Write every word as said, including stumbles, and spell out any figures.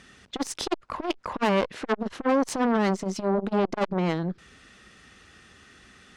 Just keep quite quiet, for before the sun rises you will be a dead man."